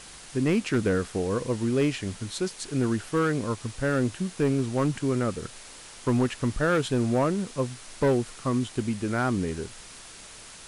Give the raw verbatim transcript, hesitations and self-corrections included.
The nature, therefore, of relation consists in the referring or comparing two things one to another, from which comparison one of both comes to be denominated.